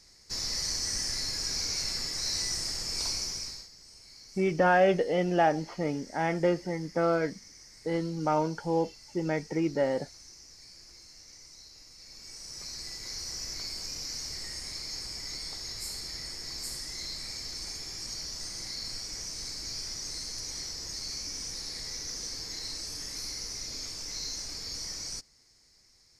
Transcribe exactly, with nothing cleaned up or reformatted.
He died in Lansing, and is interred in Mount Hope Cemetery there.